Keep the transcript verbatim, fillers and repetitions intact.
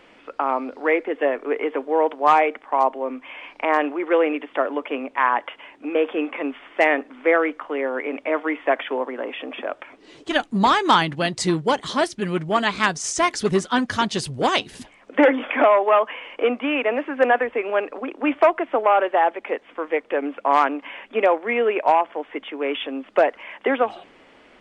Um, rape is a is a worldwide problem, and we really need to start looking at making consent very clear in every sexual relationship. You know, my mind went to what husband would want to have sex with his unconscious wife? There you go. Well, indeed, and this is another thing. When we, we focus a lot as advocates for victims on, you know, really awful situations, but there's a